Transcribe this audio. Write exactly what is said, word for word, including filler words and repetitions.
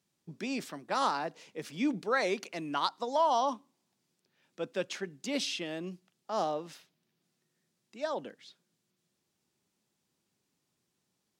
be from God if you break, and not the law, but the tradition of the elders.